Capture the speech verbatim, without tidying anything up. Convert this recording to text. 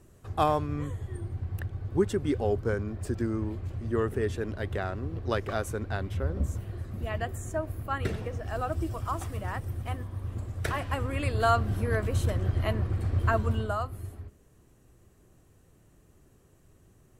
Um, would you be open to do Eurovision again, like as an entrance? Yeah, that's so funny because a lot of people ask me that, and I, I really love Eurovision, and I would love